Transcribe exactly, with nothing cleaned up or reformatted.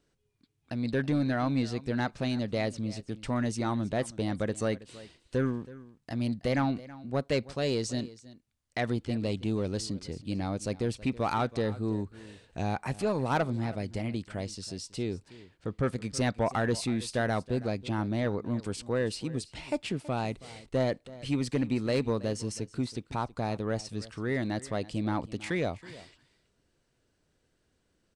I mean, they're doing their own music. They're not playing their dad's music. They're touring as Yalom and Betts band, but it's like they're. I mean, they don't. What they play isn't everything they do or listen to. You know, it's like there's people out there who. Uh, I feel a lot of them have identity crises too. For a perfect example, artists who start out big like John Mayer with Room for Squares, he was petrified that he was going to be labeled as this acoustic pop guy the rest of his career, and that's why he came out with the trio.